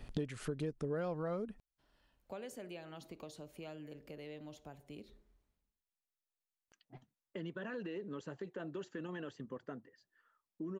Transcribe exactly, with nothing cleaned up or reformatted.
Did you forget the railroad? ¿Cuál es el diagnóstico social del que debemos partir? En Iparralde nos afectan dos fenómenos importantes. Uno